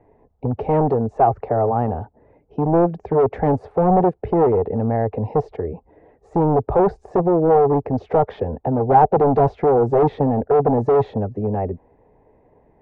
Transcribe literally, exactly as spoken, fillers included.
In Camden, South Carolina, he lived through a transformative period in American history, seeing the post-Civil War Reconstruction and the rapid industrialization and urbanization of the United States.